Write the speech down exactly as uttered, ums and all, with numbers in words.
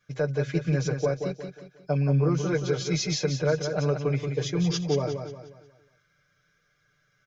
activitat de fitness aquàtic amb nombrosos exercicis centrats en la tonificació muscular.